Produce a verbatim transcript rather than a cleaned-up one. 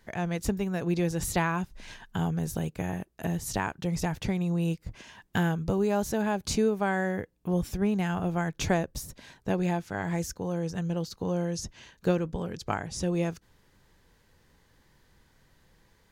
Um, it's something that we do as a staff, um, as like a, a staff during staff training week. Um, but we also have two of our, well, three now of our trips that we have for our high schoolers and middle schoolers go to Bullard's Bar. So we have